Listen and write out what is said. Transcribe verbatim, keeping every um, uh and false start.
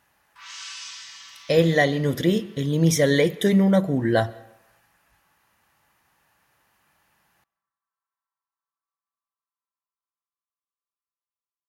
Ella li nutrì e li mise a letto in una culla.